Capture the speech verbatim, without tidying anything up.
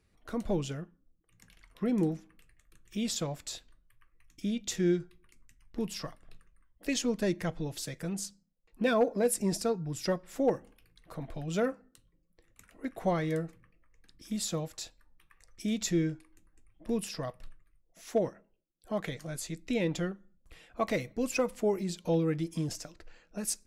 composer, remove esoft e two bootstrap. This will take a couple of seconds. Now let's install Bootstrap four. Composer, require esoft e two bootstrap four. Okay, let's hit the enter. Okay, Bootstrap four is already installed. Let's